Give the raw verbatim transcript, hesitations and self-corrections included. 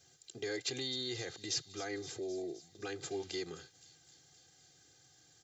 they actually have this blindfold blindfold game ah